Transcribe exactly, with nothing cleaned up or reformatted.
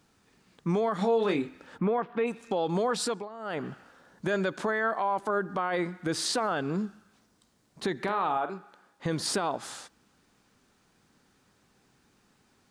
more holy, more faithful, more sublime than the prayer offered by the Son to God himself.